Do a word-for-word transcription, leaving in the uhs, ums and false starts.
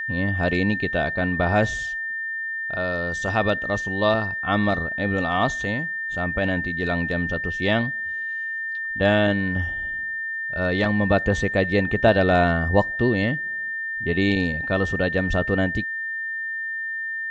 Ya, hari ini kita akan bahas uh, sahabat Rasulullah Amr ibn al-As ya, sampai nanti jelang jam satu siang. Dan uh, yang membatasi kajian kita adalah waktu ya. Jadi kalau sudah jam satu nanti